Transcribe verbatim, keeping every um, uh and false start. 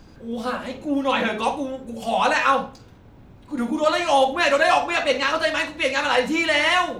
กูหาให้กูหน่อยเถอะก๊อฟกูกูขอแหละเอากูถึงกูโดนไล่ออกแม่โดนไล่ออกแม่เปลี่ยนงานเข้าใจไหมกูเปลี่ยนงานมาหลายที่แล้ว